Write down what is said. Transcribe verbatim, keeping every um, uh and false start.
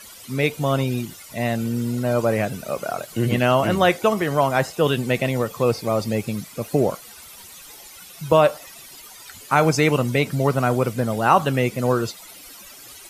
make money and nobody had to know about it, mm-hmm. you know? Mm-hmm. And like, don't get me wrong, I still didn't make anywhere close to what I was making before. But I was able to make more than I would have been allowed to make in order to